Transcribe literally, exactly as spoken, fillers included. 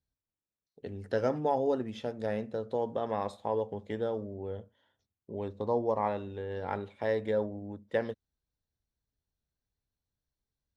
التجمع هو اللي بيشجع، يعني انت تقعد بقى مع اصحابك وكده و... وتدور على ال... على الحاجة وتعمل.